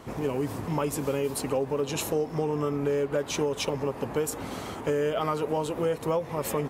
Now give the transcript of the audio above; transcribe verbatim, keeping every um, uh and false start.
You know, we might have been able to go, but I just thought Mullen and uh, Redshaw chomping at the bit, uh, and as it was, it worked well. I think